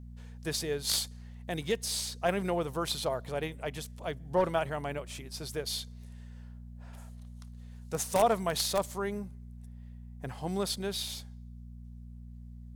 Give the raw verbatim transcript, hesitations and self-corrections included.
this is. And he gets, I don't even know where the verses are because I didn't, I just, I wrote them out here on my note sheet. It says this: the thought of my suffering and homelessness